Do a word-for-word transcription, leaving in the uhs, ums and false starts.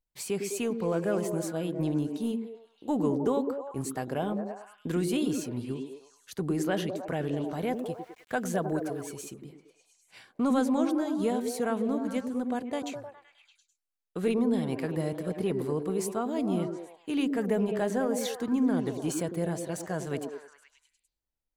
Всех сил полагалось на свои дневники, Google Doc, Instagram, друзей и семью, чтобы изложить в правильном порядке, как заботилась о себе. Но, возможно, я все равно где-то напортачила. Временами, когда этого требовало повествование, или когда мне казалось, что не надо в десятый раз рассказывать